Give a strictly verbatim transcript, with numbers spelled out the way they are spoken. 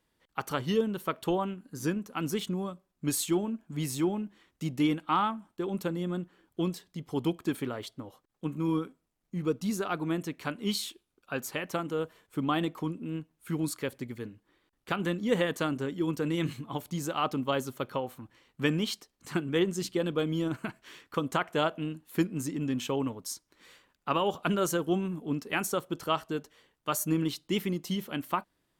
Attrahierende Faktoren sind an sich nur Mission, Vision, die D N A der Unternehmen und die Produkte vielleicht noch. Und nur über diese Argumente kann ich als Headhunter für meine Kunden Führungskräfte gewinnen. Kann denn Ihr Headhunter Ihr Unternehmen auf diese Art und Weise verkaufen? Wenn nicht, dann melden Sie sich gerne bei mir. Kontaktdaten finden Sie in den Shownotes. Aber auch andersherum und ernsthaft betrachtet, was nämlich definitiv ein Fakt